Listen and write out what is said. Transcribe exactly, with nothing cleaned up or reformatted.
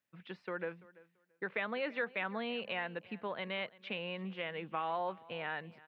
just sort of your family is your family, and the people in it change and evolve, and